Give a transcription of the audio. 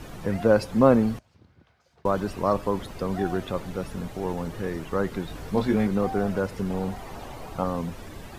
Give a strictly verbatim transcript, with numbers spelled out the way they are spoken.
invest money. Why just a lot of folks don't get rich off investing in four oh one K's, right? Because most people don't even know what they're investing in. Um,